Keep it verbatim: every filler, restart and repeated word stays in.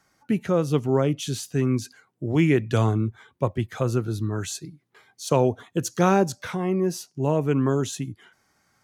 because of righteous things we had done, but because of his mercy. So it's God's kindness, love, and mercy